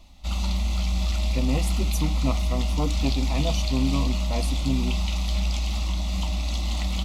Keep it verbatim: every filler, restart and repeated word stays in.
Der nächste Zug nach Frankfurt fährt in einer Stunde und dreißig Minuten.